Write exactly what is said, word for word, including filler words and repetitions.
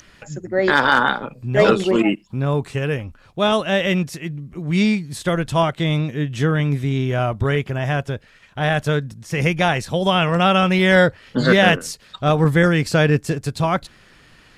So the great, ah, no, sweet. No kidding. Well, and it, we started talking during the uh, break, and I had to, I had to say, "Hey guys, hold on, we're not on the air yet. uh, we're very excited to, to talk."